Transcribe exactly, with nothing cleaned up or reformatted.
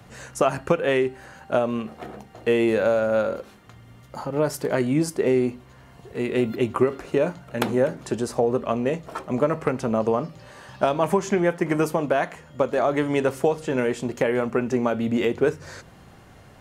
So I put a um, a uh, how did I stick? I used a, a a grip here and here to just hold it on there. I'm gonna print another one. Um, unfortunately, we have to give this one back, but they are giving me the fourth generation to carry on printing my B B eight with.